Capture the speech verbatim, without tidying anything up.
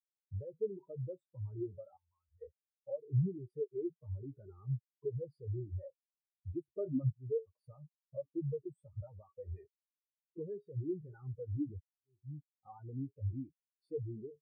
बैतुल मुक़द्दस पहाड़ियों पर आबाद है और इन्हीं में से एक पहाड़ी का नाम कोहे सहूल है, जिस पर मस्जिद अक्सा और कुब्बतुस सहरा वाक़ है। कोहे सहूल के नाम पर ही यहूदियों की आलमी तहरीक से हुए